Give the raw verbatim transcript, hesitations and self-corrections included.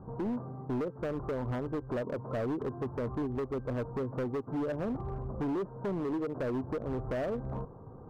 Left hand Chauhan के खिलाफ अबकारी एक सौ चौंतीस के तहत केस दर्ज किया है। पुलिस को मिली जानकारी के अनुसार